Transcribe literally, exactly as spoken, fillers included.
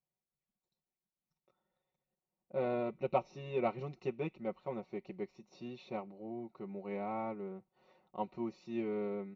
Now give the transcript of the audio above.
Euh, la partie, la région de Québec, mais après on a fait Québec City, Sherbrooke, Montréal, euh, un peu aussi. euh,